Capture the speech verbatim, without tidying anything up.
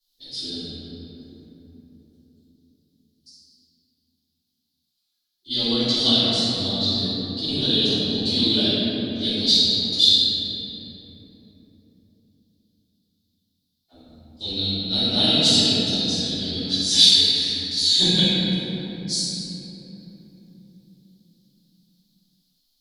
それでもいや、割とはい、そんな感じで、筋肉がれいてんごキロぐらい増えました、今年。こんな、な何をしてくれたんですか、今、普通して。